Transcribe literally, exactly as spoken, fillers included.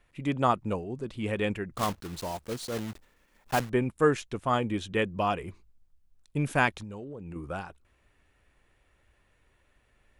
She did not know that he had entered Compton's office and had been first to find his dead body. In fact, no one knew that.